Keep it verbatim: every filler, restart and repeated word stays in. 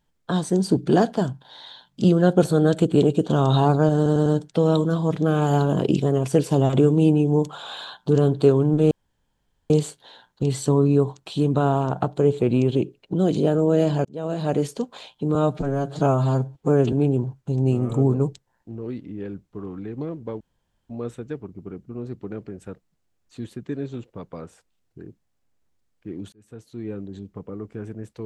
hacen su plata. Y una persona que tiene que trabajar eh, toda una jornada y ganarse el salario mínimo durante un mes, es obvio quién va a preferir, no, yo ya no voy a dejar, ya voy a dejar esto y me voy a poner a trabajar por el mínimo. Pues Claro, ninguno. no, y, y el problema va más allá, porque por ejemplo uno se pone a pensar, si usted tiene sus papás, ¿sí? Que usted está estudiando y sus papás lo que hacen es